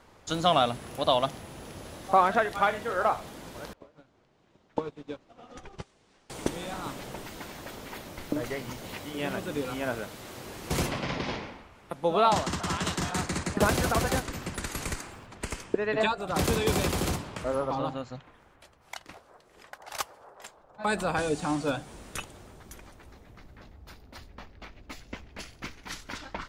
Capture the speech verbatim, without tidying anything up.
升上来了，我倒了。他好像下去拍研究人了。我也去救。没烟啊！大家已经禁烟了，禁烟了是。他补不到我，打两个。打打打打！对对对，夹着打，对着右边。走走走，好了，走走。筷子还有枪是。